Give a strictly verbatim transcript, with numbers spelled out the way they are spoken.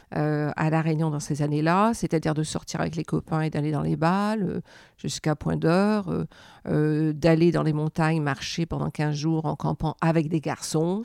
euh, à La Réunion dans ces années-là, c'est-à-dire de sortir avec les copains et d'aller dans les bals euh, jusqu'à point d'heure, euh, euh, d'aller dans les montagnes marcher pendant quinze jours en campant avec des garçons.